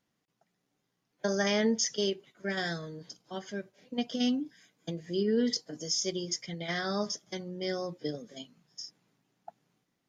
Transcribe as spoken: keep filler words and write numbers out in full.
The landscaped grounds offer picnicking and views of the city's canals and mill buildings.